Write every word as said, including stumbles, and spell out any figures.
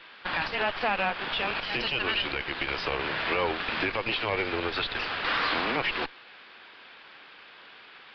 era țara aduceam. Din ce nu știu dacă e bine sau rău? De fapt nici nu avem de unde să știm. Nu știu.